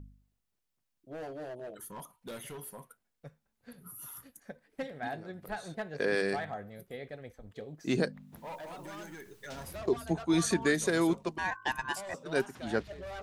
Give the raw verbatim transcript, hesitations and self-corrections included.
Whoa, whoa, whoa. The fuck? The actual fuck? Hey man, we can't, we can't just eh, try hard, okay? You gotta make some jokes. E oh, oh, por coincidência, eu tô aqui já.